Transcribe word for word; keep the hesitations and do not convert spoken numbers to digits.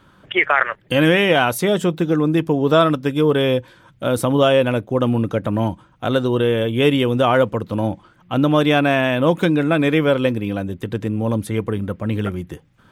முக்கிய காரணம். எனவே அசையா சொத்துக்கள் வந்து இப்போ உதாரணத்துக்கு ஒரு சமுதாய நலக்கூடம் ஒன்று கட்டணும் அல்லது ஒரு ஏரியை வந்து ஆழப்படுத்தணும், அந்த மாதிரியான நோக்கங்கள்லாம் நிறைவேறலைங்கிறீங்களா இந்த திட்டத்தின் மூலம் செய்யப்படுகின்ற பணிகளை வைத்து?